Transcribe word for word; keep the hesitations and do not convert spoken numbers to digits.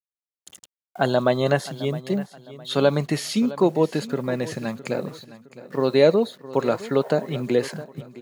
A la mañana siguiente, solamente cinco botes permanecen anclados, rodeados por la flota inglesa.